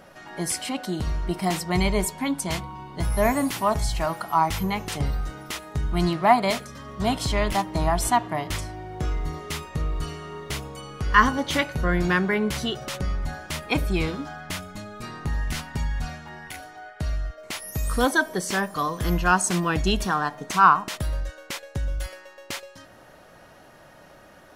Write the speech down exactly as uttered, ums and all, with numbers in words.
is tricky because when it is printed, the third and fourth stroke are connected. When you write it, make sure that they are separate. I have a trick for remembering key. If you close up the circle and draw some more detail at the top,